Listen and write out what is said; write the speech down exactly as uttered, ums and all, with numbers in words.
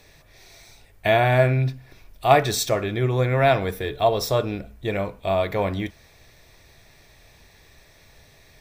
And I just started noodling around with it. All of a sudden, you know, uh, go on YouTube.